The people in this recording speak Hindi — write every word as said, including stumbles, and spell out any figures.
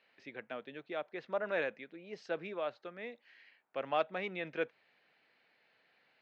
ऐसी घटना होती है जो कि आपके स्मरण में रहती है। तो ये सभी वास्तव में परमात्मा ही नियंत्रित